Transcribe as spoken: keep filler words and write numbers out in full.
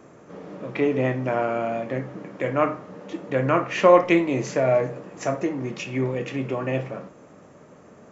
okay then uh the the not the not shore thing is uh something which you actually don't have lah